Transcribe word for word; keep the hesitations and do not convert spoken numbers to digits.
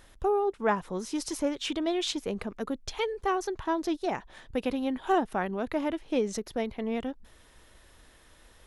Poor old Raffles used to say that she diminished his income a good ten thousand pounds a year by getting in her fine work ahead of his, explained Henrietta.